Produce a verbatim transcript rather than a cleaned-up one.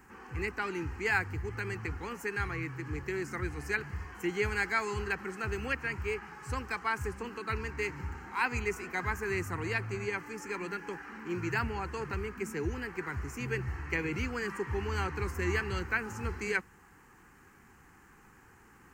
en esta Olimpiada que justamente con Senama y el Ministerio de Desarrollo Social se llevan a cabo, donde las personas demuestran que son capaces, son totalmente hábiles y capaces de desarrollar actividad física. Por lo tanto, invitamos a todos también que se unan, que participen, que averigüen en sus comunas, otros sediando donde están haciendo actividad.